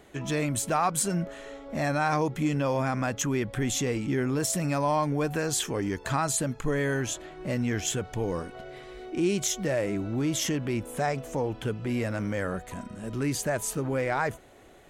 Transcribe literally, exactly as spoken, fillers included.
James Dobson, and I hope you know how much we appreciate your listening along with us, for your constant prayers and your support. Each day we should be thankful to be an American. At least that's the way I feel.